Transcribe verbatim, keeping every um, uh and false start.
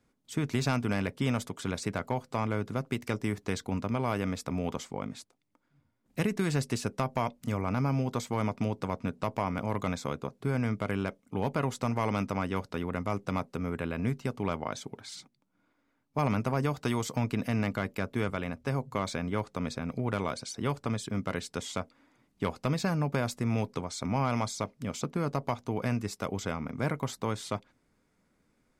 Syyt lisääntyneille kiinnostukselle sitä kohtaan löytyvät pitkälti yhteiskuntamme laajemmista muutosvoimista. Erityisesti se tapa, jolla nämä muutosvoimat muuttavat nyt tapaamme organisoitua työn ympärille, luo perustan valmentavan johtajuuden välttämättömyydelle nyt ja tulevaisuudessa. Valmentava johtajuus onkin ennen kaikkea työväline tehokkaaseen johtamiseen uudenlaisessa johtamisympäristössä, johtamiseen nopeasti muuttuvassa maailmassa, jossa työ tapahtuu entistä useammin verkostoissa